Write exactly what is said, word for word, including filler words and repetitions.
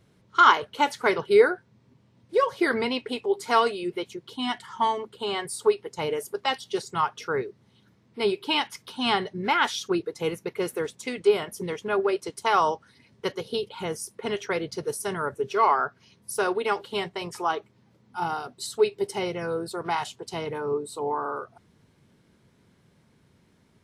Hi, Cat's Cradle here. You'll hear many people tell you that you can't home can sweet potatoes, but that's just not true. Now, you can't can mashed sweet potatoes because they're too dense and there's no way to tell that the heat has penetrated to the center of the jar. So we don't can things like uh, sweet potatoes or mashed potatoes or